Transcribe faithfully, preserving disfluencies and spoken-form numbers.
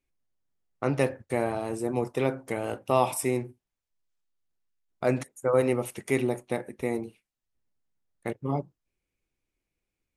عندك آه، زي ما قلت لك آه، طه حسين. عندك ثواني بفتكر لك تا- تاني. كان في واحد